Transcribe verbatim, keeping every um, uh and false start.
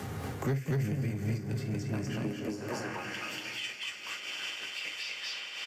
Griffin